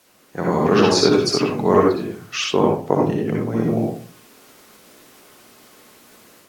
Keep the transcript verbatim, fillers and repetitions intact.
Я вооружился офицером в городе, что, по мнению моему,